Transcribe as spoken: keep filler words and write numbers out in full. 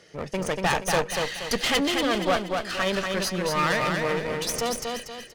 or things like that. So depending on what, what kind of person you are and where you're interested,